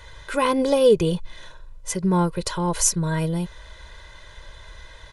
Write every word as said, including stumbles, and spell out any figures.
"Grand lady," said Margaret, half smiling.